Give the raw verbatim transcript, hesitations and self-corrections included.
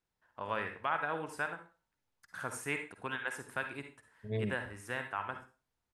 اغير بعد اول سنه. خسيت، كل الناس اتفاجئت. ايه مم. ده، ازاي انت عملت